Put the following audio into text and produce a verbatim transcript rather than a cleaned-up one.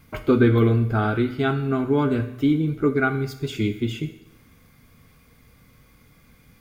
Porto dei volontari che hanno ruoli attivi in programmi specifici.